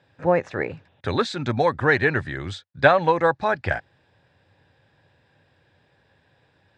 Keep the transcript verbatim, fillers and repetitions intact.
point three. To listen to more great interviews, download our podcast.